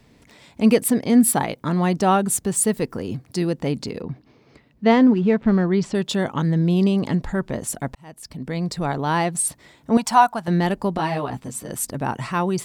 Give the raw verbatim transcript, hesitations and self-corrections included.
and get some insight on why dogs specifically do what they do. Then we hear from a researcher on the meaning and purpose our pets can bring to our lives, and we talk with a medical bioethicist about how we